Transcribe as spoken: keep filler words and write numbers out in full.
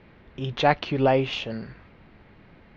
ejaculation